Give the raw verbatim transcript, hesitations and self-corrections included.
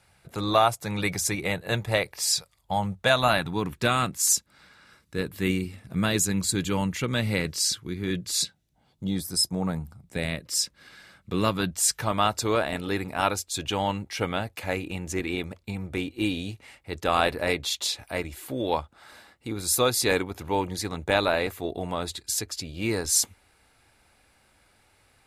the lasting legacy and impact on ballet, the world of dance, that the amazing Sir John Trimmer had. We heard news this morning that beloved kaumātua and leading artist Sir John Trimmer, K N Z M M B E, had died aged eighty-four. He was associated with the Royal New Zealand Ballet for almost sixty years.